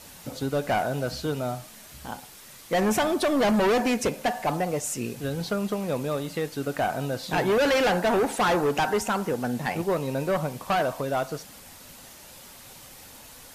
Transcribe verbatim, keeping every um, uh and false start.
值得感恩的事呢？啊，人生中有冇一啲值得感恩嘅事？人生中有沒有一些值得感恩的事？啊，如果你能夠好快回答呢三條問題，如果你能夠很快地回答這。